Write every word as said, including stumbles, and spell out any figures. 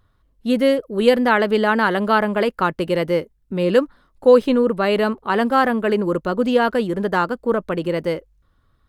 இது உயர்ந்த அளவிலான அலங்காரங்களைக் காட்டுகிறது, மேலும் கோஹினூர் வைரம் அலங்காரங்களின் ஒரு பகுதியாக இருந்ததாகக் கூறப்படுகிறது.